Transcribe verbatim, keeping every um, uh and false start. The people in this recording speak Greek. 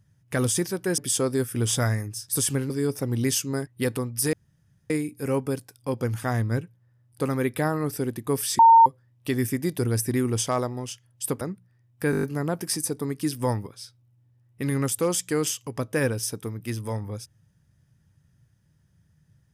Καλώς ήρθατε στο επεισόδιο Philoscience. Στο σημερινό βίντεο θα μιλήσουμε για τον J. Robert Oppenheimer, τον Αμερικάνο θεωρητικό φυσικό και διευθυντή του εργαστηρίου Λος Άλαμος στο Παν κατά την ανάπτυξη της ατομικής βόμβας. Είναι γνωστός και ως ο πατέρας της ατομικής βόμβας.